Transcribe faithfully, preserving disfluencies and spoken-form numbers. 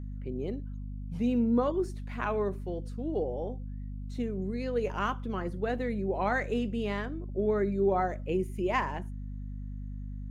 opinion, the most powerful tool to really optimize whether you are A B M or you are A C S